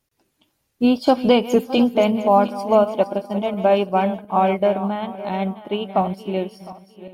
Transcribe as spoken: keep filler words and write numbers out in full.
Each of the existing ten wards was represented by one alderman and three councillors.